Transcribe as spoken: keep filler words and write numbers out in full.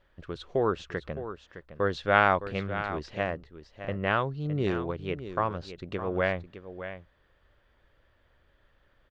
and was horror-stricken, for his vow came into his head, and now he knew what he had promised to give away.